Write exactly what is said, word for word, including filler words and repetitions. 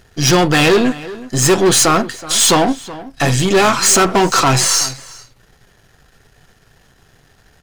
Jean Bel, zéro cinq cent à Villars-Saint-Pancrace.